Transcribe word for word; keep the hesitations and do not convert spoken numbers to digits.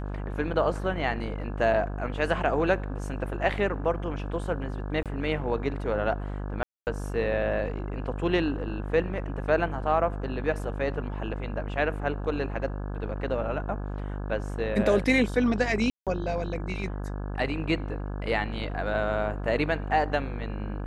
الفيلم ده اصلا يعني انت، انا مش عايز احرقهولك، بس انت في الاخر برضو مش هتوصل بنسبه مية في المية هو جيلتي ولا لا، تمام؟ بس آه، انت طول ال- الفيلم انت فعلا هتعرف اللي بيحصل في هيئه المحلفين ده. مش عارف هل كل الحاجات بتبقى كده ولا لا، بس انت آه، قلت لي الفيلم ده قديم ولا ولا جديد؟ قديم جدا يعني، آه، تقريبا اقدم من